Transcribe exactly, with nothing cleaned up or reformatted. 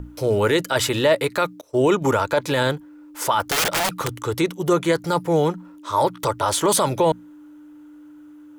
होंवरेंत आशिल्ल्या एका खोल बुराकांतल्यान फातर आनी खतखतीत उदक येतना पळोवन हांव तटासलों सामकों.